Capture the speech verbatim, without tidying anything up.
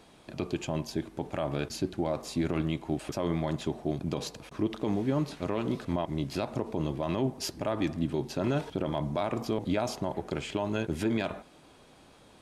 dotyczących poprawy sytuacji rolników w całym łańcuchu dostaw. Krótko mówiąc, rolnik ma mieć zaproponowaną sprawiedliwą cenę, która ma bardzo jasno określony wymiar